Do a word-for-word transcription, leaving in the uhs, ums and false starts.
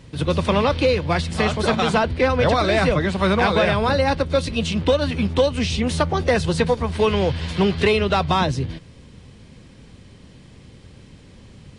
Isso que eu tô falando, ok, eu acho que você é responsabilizado porque realmente é um alerta, aconteceu. Alguém tá fazendo um Agora alerta. é um alerta porque é o seguinte, em, todas, em todos os times isso acontece. Se você for, for no, num treino da base,